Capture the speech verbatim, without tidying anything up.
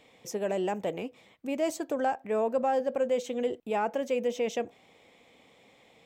കേസുകളെല്ലാം തന്നെ വിദേശത്തുള്ള രോഗബാധിത പ്രദേശങ്ങളിൽ യാത്ര ചെയ്ത ശേഷം